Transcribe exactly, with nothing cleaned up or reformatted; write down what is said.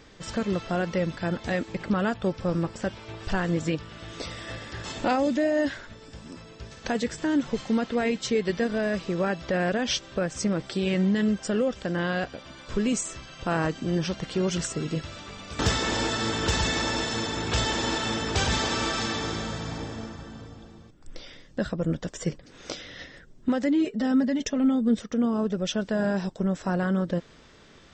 عسکر لپاره د امکان اکمالاتو په مقصد پرانیزي. او د تاجکستان حکومت وایي چې دغه هیواد د رشت په سیمه کې نن څلور تنه پولیس په نښته کې وژل شوي دي. د خبرونو تفصیل. مدني د مدني ټولنو بنسټونو او د بشر د حقوقو فعالانو د